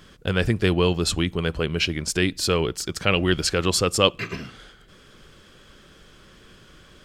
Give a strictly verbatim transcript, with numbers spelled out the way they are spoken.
and I think they will this week when they play Michigan State. So it's it's kind of weird the schedule sets up.